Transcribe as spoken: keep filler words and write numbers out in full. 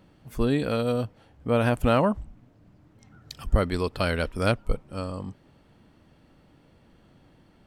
hopefully uh, about a half an hour. I'll probably be a little tired after that, but um,